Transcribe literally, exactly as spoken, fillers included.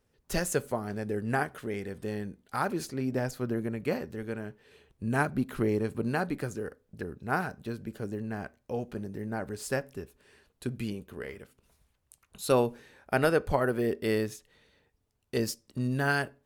testifying that they're not creative, then obviously that's what they're going to get. They're going to not be creative, but not because they're they're not, just because they're not open and they're not receptive to being creative. So another part of it is is not